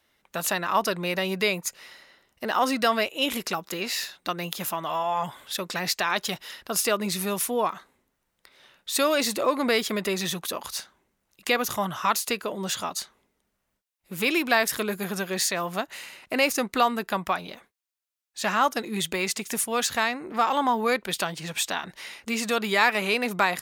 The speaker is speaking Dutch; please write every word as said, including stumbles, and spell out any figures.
Dat zijn er altijd meer dan je denkt. En als hij dan weer ingeklapt is, dan denk je van, oh, zo'n klein staartje, dat stelt niet zoveel voor. Zo is het ook een beetje met deze zoektocht. Ik heb het gewoon hartstikke onderschat. Willy blijft gelukkig de rust zelf en heeft een plan de campagne. Ze haalt een U S B-stick tevoorschijn waar allemaal Word-bestandjes op staan, die ze door de jaren heen heeft bijgehouden.